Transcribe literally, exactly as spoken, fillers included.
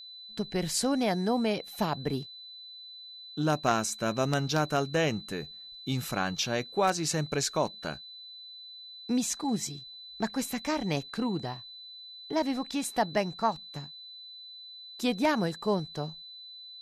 persone a nome Fabri. La pasta va mangiata al dente. In Francia è quasi sempre scotta. Mi scusi, ma questa carne è cruda. L'avevo chiesta ben cotta. Chiediamo il conto?